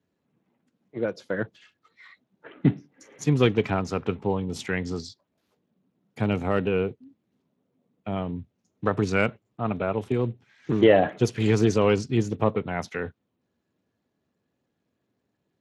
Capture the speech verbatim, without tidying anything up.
That's fair. Seems like the concept of pulling the strings is kind of hard to um, represent on a battlefield. Yeah. Just because he's always, he's the puppet master.